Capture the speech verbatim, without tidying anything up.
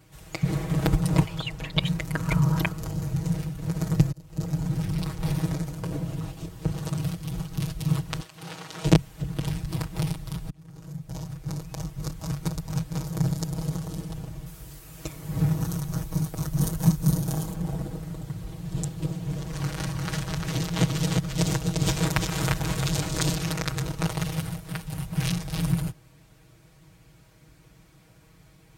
Deixa pra te explicar agora.